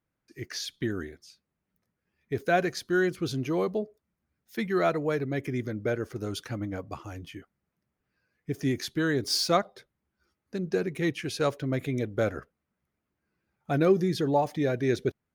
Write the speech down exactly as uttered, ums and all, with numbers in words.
experience. If that experience was enjoyable, figure out a way to make it even better for those coming up behind you. If the experience sucked, then dedicate yourself to making it better. I know these are lofty ideas, but